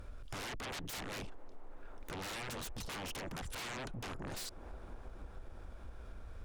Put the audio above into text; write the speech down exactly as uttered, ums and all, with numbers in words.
Eventually, the land was plunged in profound darkness.